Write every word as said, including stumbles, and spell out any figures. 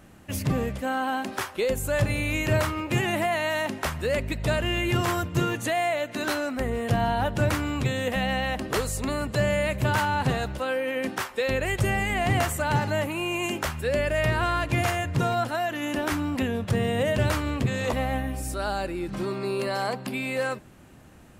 इश्क का केसरी रंग है, देख कर यूं तुझे दिल मेरा दंग है। हुस्न देखा है पर तेरे जैसा नहीं, तेरे आगे तो हर रंग बेरंग है। सारी दुनिया की अब